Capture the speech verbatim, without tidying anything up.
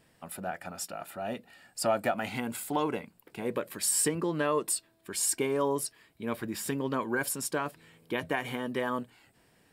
for that kind of stuff, right? So I've got my hand floating, okay? But for single notes, for scales, you know, for these single note riffs and stuff, get that hand down,